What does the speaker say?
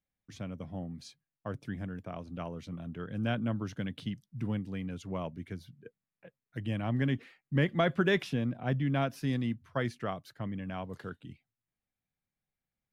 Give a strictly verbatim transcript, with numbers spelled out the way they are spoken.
percent of the homes are three hundred thousand dollars and under. And that number is going to keep dwindling as well, because again, I'm going to make my prediction. I do not see any price drops coming in Albuquerque.